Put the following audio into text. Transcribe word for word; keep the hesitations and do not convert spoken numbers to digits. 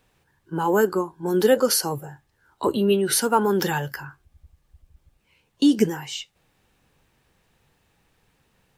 małego, mądrego sowę o imieniu Sowa Mądralka. Ignaś!